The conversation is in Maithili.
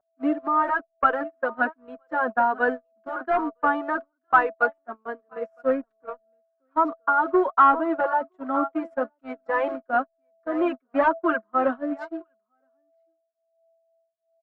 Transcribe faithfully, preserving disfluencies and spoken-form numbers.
निर्माणक परत सभक नीचा दावल दुर्गम पाइनक पाइपक संबंध में सोच कर हम आगू आवे वाला चुनौती सबके जान कर कनिक व्याकुल भ रहल छी।